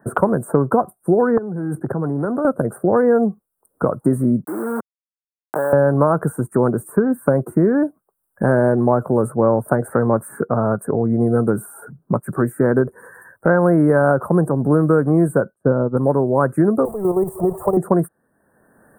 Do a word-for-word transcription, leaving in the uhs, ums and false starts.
his comments. So we've got Florian, who's become a new member. Thanks, Florian. Got Dizzy. And Marcus has joined us too. Thank you. And Michael as well. Thanks very much uh, to all you new members. Much appreciated. Apparently, uh, comment on Bloomberg News that uh, the Model Y Juniper will be released mid twenty twenty.